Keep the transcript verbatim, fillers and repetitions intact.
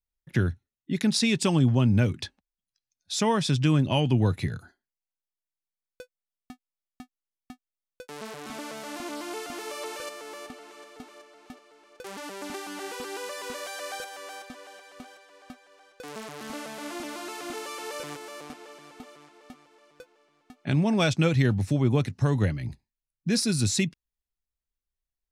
you can see it's only one note. Saurus is doing all the work here. And one last note here before we look at programming. This is a C P U